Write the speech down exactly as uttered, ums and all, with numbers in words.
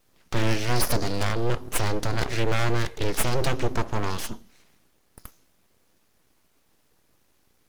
Per il resto dell'anno Zentana rimane il centro più popoloso.